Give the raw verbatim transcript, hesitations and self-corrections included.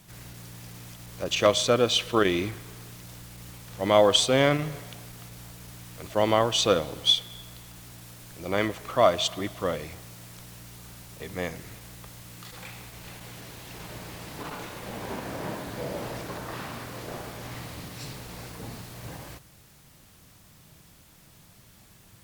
that shall set us free from our sin and from ourselves. In the name of Christ we pray. Amen.